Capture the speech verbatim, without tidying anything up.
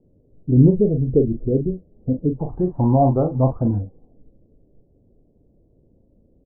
Les mauvais résultats du club font écourter son mandat d'entraîneur.